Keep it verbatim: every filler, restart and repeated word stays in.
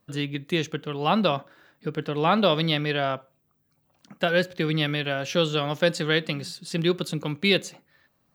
ir tieši pret Orlando, jo pret Orlando viņiem ir, tā, respektīvi viņiem ir šo zonu offensive ratings simt divpadsmit komats pieci.